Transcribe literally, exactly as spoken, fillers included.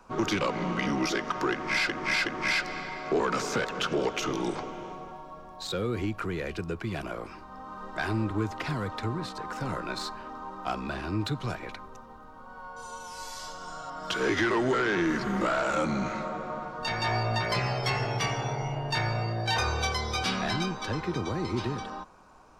Put in a music bridge or an effect or two. So he created the piano, and with characteristic thoroughness, a man to play it. Take it away, man. And take it away he did.